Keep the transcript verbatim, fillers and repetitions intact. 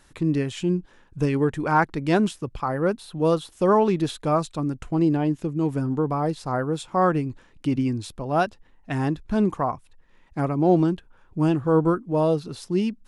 condition they were to act against the pirates was thoroughly discussed on the twenty-ninth of November by Cyrus Harding, Gideon Spilett, and Pencroft. At a moment when Herbert was asleep,